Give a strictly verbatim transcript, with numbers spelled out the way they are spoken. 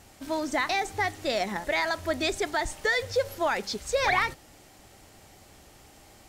Vou usar esta terra pra ela poder ser bastante forte. Será que...